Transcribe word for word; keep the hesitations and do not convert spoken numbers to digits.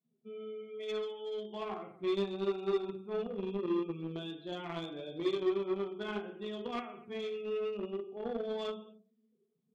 من ضعف ثم جعل من بعد ضعف قوة